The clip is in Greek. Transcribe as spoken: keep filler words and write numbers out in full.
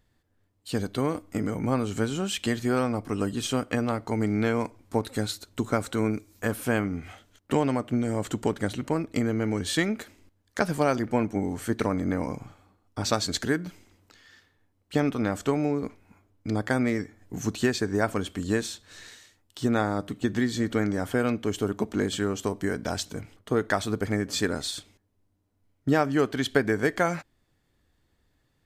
Χαιρετώ, είμαι ο Μάνος Βέζος και ήρθε η ώρα να προλογίσω ένα ακόμη νέο podcast του Halftone εφ εμ. Το όνομα του νέου αυτού podcast λοιπόν είναι Memory Sync. Κάθε φορά λοιπόν που φυτρώνει νέο Assassin's Creed, πιάνω τον εαυτό μου να κάνει βουτιές σε διάφορες πηγές και να του κεντρίζει το ενδιαφέρον το ιστορικό πλαίσιο στο οποίο εντάσσεται το εκάστοτε παιχνίδι της σειράς. Μια, δυο, τρεις, πέντε, δέκα.